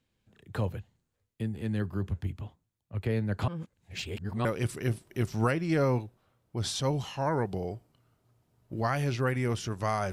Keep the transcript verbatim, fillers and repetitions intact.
COVID in, in their group of people. Okay, and they're mm-hmm. if if if radio was so horrible, why has radio survived?